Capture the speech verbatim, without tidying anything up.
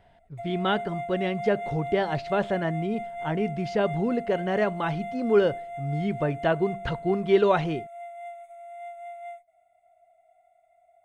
विमा कंपन्यांच्या खोट्या आश्वासनांनी आणि दिशाभूल करणाऱ्या माहितीमुळं मी वैतागून थकून गेलो आहे.